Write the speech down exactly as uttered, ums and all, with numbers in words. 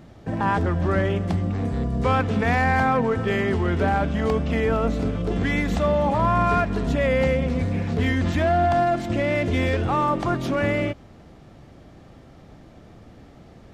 I could break, but now a day without your kiss would be so hard to take. You just can't get off a train.